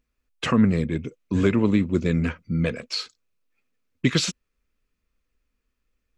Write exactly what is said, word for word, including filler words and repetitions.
terminated literally within minutes. Because